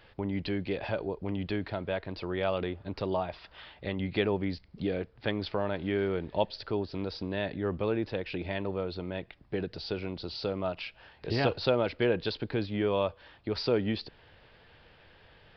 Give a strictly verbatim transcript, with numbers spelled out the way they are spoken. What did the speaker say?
when you do get hit, when you do come back into reality, into life, and you get all these you know, things thrown at you and obstacles and this and that, your ability to actually handle those and make better decisions is so much, is yeah. so, so much better, just because you're you're so used to